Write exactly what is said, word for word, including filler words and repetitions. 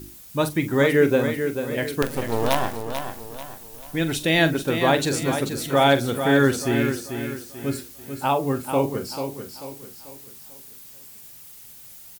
must be greater than the experts of the law. We understand that the righteousness of the scribes and the Pharisees was outward focused.